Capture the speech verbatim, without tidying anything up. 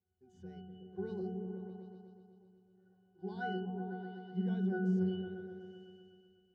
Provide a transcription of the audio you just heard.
and say, gorilla, lion, you guys are insane.